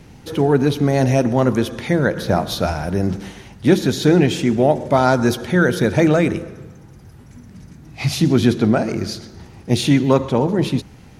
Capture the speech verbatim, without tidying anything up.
store, this man had one of his parrots outside, and just as soon as she walked by, this parrot said, "Hey, lady." And she was just amazed. And she looked over and she said,